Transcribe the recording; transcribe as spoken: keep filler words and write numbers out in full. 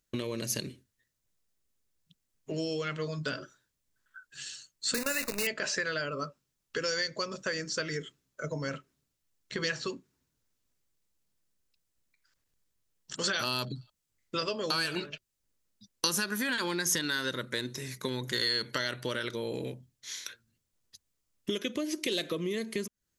una buena cena? Uh, buena pregunta. Soy más de comida casera, la verdad. Pero de vez en cuando está bien salir a comer. ¿Qué opinas tú? O sea, Ah, los dos me a gustan. ver, o sea, prefiero una buena cena de repente, como que pagar por algo. Lo que pasa es que la comida que es